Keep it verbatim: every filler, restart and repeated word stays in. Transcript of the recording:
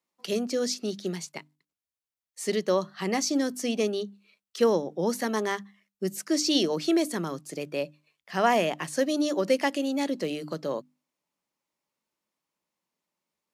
献上しに行きました。すると話のついでに、今日王様が美しいお姫様を連れて川へ遊びにお出かけになるということを